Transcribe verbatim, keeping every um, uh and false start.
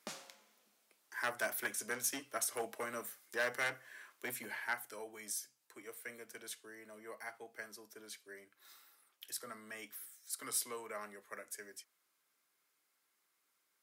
have that flexibility. That's the whole point of the iPad. But if you have to always put your finger to the screen or your Apple Pencil to the screen, it's gonna make it's gonna slow down your productivity.